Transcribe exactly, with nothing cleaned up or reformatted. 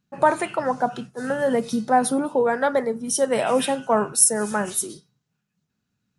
Parte como capitana del equipo azul, jugando a beneficio de Ocean Conservancy.